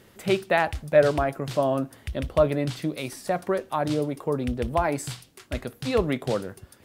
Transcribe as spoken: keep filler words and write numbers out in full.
take that better microphone and plug it into a separate audio recording device, like a field recorder.